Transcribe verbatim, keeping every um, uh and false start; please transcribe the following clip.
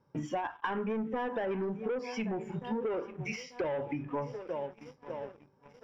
ambientata in un prossimo futuro distopico.